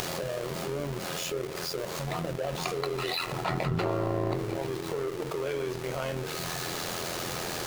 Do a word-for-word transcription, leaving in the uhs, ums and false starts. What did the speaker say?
uh, room shake. So I'm on the dash just a little bit. All these poor ukuleles behind